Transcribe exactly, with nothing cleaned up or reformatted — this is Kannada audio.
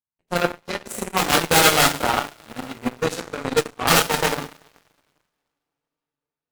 ಸಿನಿಮಾ ಮಾಡಿದಾರಲ್ಲ ಅಂತ ನನಗೆ ನಿರ್ದೇಶಕರ ಮೇಲೆ ಬಹಳ ಕೋಪ ಬಂತು.